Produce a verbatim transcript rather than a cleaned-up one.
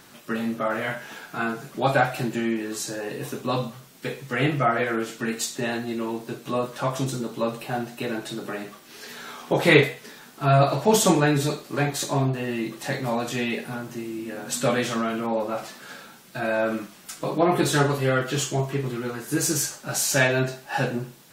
brain barrier, and what that can do is uh, if the blood brain barrier is breached, then you know the blood toxins in the blood can't get into the brain. Okay, uh, I'll post some links links on the technology and the uh, studies around all of that. Um, but what I'm concerned with here, I just want people to realize this is a silent, hidden